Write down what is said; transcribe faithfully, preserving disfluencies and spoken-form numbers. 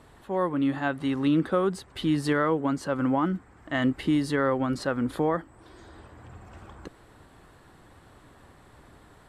For when you have the lean codes P zero one seven one and P zero one seven four.